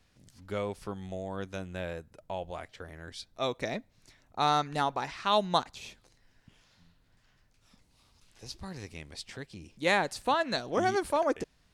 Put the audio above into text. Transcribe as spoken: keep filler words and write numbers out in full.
go for more than the All Black trainers. Okay. Um, now, by how much? This part of the game is tricky. Yeah, it's fun, though. We're having fun with it.